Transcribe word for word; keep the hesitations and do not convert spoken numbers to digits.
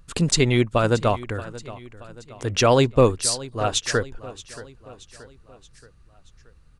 Continued by the Doctor. The Jolly Boat's last trip.